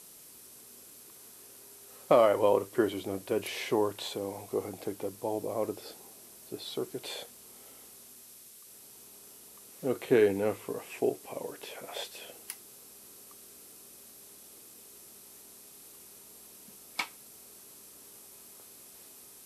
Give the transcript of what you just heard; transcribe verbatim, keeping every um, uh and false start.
Alright, well, it appears there's no dead short, so I'll go ahead and take that bulb out of this, this circuit. Okay, now for a full power test.